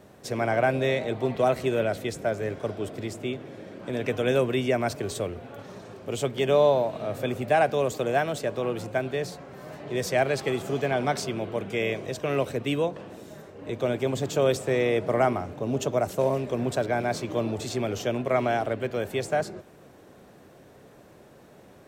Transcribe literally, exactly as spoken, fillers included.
Semana Grande, el punto álgido de las fiestas del Corpus Christi, en el que Toledo brilla más que el sol. Por eso quiero felicitar a todos los toledanos y a todos los visitantes y desearles que disfruten al máximo, porque es con el objetivo con el que hemos hecho este programa, con mucho corazón, con muchas ganas y con muchísima ilusión. Un programa repleto de fiestas.